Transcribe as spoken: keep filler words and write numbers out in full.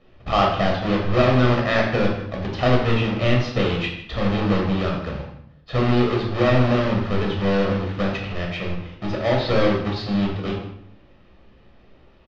podcast, we have well-known actor of the television and stage, Tony LoBianco. Tony is well known for his role in The French Connection. He's also received a